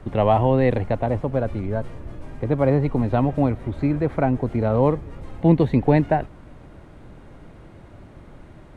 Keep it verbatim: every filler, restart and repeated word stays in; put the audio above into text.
su trabajo de rescatar esta operatividad. ¿Qué te parece si comenzamos con el fusil de francotirador punto cincuenta?